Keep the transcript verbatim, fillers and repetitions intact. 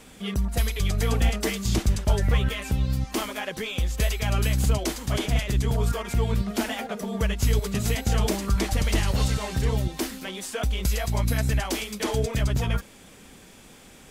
You tell me, do you feel that rich? Old fake ass mama got a Benz, daddy got a Lexo. All you had to do was go to school and try to act a fool, rather chill with your set show. You tell me now what you gonna do? Now you stuck in jail, I'm passing out endo, never tell it.